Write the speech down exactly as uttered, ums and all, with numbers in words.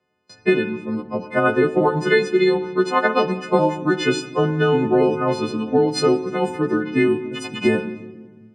Hidden from the public eye, therefore, in today's video, we're talking about the twelve richest unknown royal houses in the world, so without further ado, let's begin.